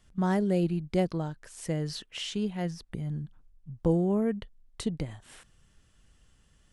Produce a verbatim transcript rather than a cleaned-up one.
My Lady Dedlock says she has been bored to death.